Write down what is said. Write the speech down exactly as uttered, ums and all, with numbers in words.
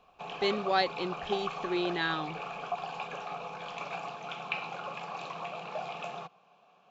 Ben White in P three now.